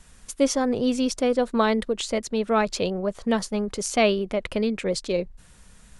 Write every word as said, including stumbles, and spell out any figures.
It's this uneasy state of mind which sets me writing with nothing to say that can interest you.